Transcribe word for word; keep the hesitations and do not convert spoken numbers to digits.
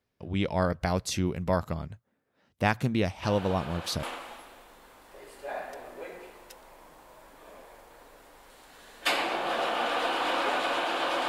we are about to embark on. That can be a hell of a lot more exciting.